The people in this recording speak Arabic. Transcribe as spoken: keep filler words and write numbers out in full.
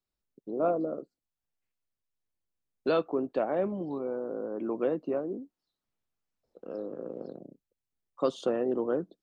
لا لا لا، كنت عام ولغات يعني، آه، خاصة يعني لغات.